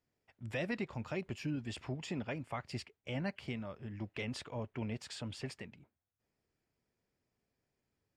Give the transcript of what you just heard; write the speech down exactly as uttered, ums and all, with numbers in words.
Hvad vil det konkret betyde, hvis Putin rent faktisk anerkender Lugansk og Donetsk som selvstændige?